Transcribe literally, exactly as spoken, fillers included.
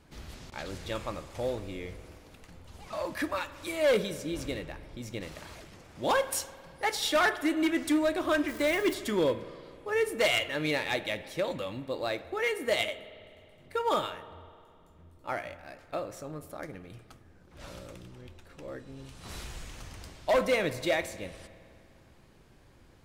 Alright, let's jump on the pole here. Oh, come on. Yeah, he's he's gonna die. He's gonna die. What? That shark didn't even do like a hundred damage to him. What is that? I mean, I, I, I killed him, but like, what is that? Come on. Alright. I, oh, someone's talking to me. Um, recording. Oh, damn, it's Jax again.